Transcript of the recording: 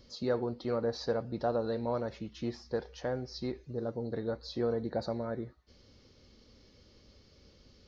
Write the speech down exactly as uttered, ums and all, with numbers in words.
Sia continua ad essere abitata dai monaci cistercensi della congregazione di Casamari.